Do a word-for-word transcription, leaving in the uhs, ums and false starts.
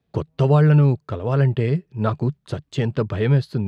కొత్తవాళ్ళను కలవాలంటే నాకు చచ్చేంత భయమేస్తుంది.